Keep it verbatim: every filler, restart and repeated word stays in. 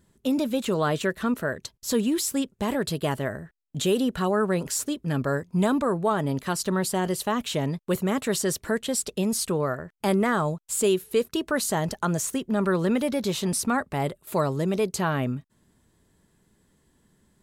Individualize your comfort so you sleep better together. J D Power ranks Sleep Number number one in customer satisfaction with mattresses purchased in-store. And now, save fifty percent on the Sleep Number Limited Edition Smart Bed for a limited time.